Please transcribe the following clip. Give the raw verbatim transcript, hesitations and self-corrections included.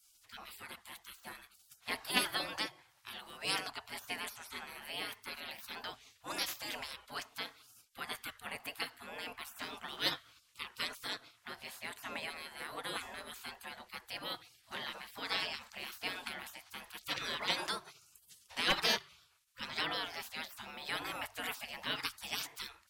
trabajo de prestaciones. Y aquí es donde el gobierno que preside Susana Díaz está realizando una firme apuesta por estas políticas con una inversión global que alcanza los dieciocho millones de euros en nuevos centros educativos con la mejora y ampliación de los existentes. Estamos hablando de obras, cuando yo hablo de los dieciocho millones me estoy refiriendo a obras que ya están